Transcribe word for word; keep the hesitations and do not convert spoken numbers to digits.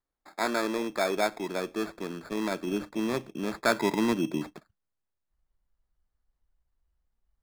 Ana hemenka irakur daitezken zenbait iruzkinek neskak urrundu dituzte.